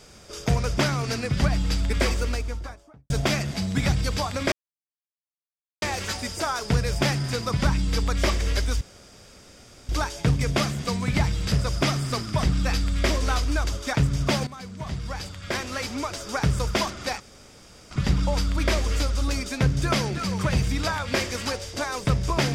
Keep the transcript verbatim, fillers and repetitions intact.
On the ground and it wet. The days of making fat again. We got your partner Majesty tied with his head to the back of a truck. If this black don't get bust, don't react. It's a plus, so fuck that. Pull out enough cats, call my rough rap and lay much rap, so fuck that. Off we go to the Legion of Doom. Crazy loud niggas with pounds of boom.